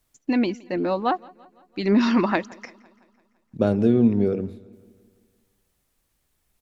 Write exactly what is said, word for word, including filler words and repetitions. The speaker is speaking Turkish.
İkisini mi istemiyorlar? Bilmiyorum artık. Ben de bilmiyorum.